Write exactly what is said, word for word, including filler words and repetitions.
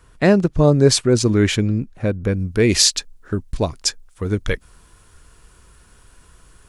and upon this resolution had been based her plot for the picnic.